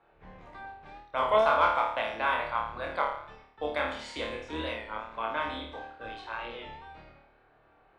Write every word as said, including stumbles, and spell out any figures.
เราก็สามารถปรับแต่งได้นะครับเหมือนกับโปรแกรมที่เสียเงินซื้อเลยครับก่อนหน้านี้ผมเคยใช้